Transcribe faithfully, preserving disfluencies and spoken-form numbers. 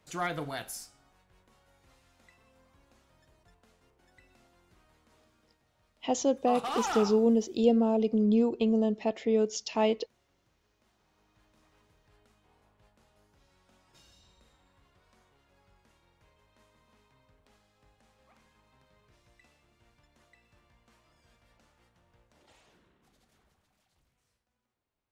Dry the wets. Hasselbeck Aha. ist der Sohn des ehemaligen New England Patriots Tight